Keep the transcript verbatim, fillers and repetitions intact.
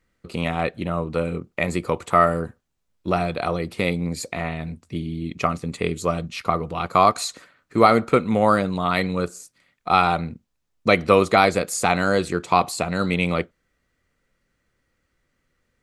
looking at, you know, the Anze Kopitar led L A Kings and the Jonathan Toews led Chicago Blackhawks, who I would put more in line with um, like those guys at center as your top center, meaning like